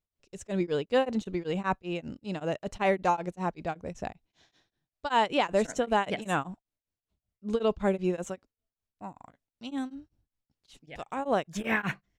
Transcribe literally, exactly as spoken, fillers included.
it's going to be really good and she'll be really happy. And, you know, that a tired dog is a happy dog, they say. But yeah, there's Surely. still that, yes. you know, little part of you that's like, oh, man. Yeah. I like, yeah.